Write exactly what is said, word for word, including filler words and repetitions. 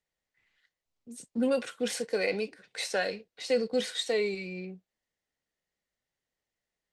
Do meu percurso académico, gostei. Gostei do curso, gostei